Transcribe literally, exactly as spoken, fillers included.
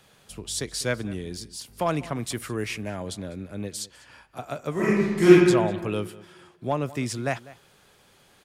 what, six, seven years. It's finally coming to fruition now, isn't it? And, and it's a, a really good example of one of these left